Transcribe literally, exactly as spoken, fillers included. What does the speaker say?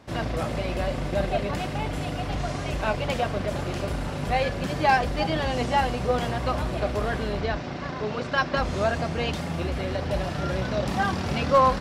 Ah, kini gyapon siya dito. Kaya kini siya, steady na lang siya, ligo na nato, ka-forward na siya. Kung mo stop stop, duwara ka break, dili sa ilat ka ng accelerator. Ini go.